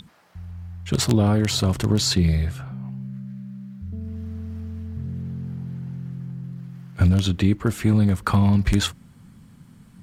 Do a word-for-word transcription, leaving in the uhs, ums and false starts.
Just allow yourself to receive. And there's a deeper feeling of calm, peaceful